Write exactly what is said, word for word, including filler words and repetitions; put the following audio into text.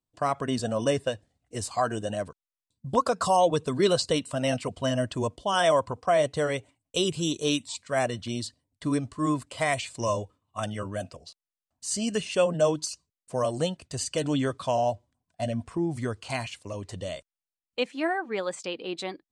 properties in Olathe is harder than ever. Book a call with the Real Estate Financial Planner to apply our proprietary eighty-eight strategies to improve cash flow on your rentals. See the show notes for a link to schedule your call and improve your cash flow today. If you're a real estate agent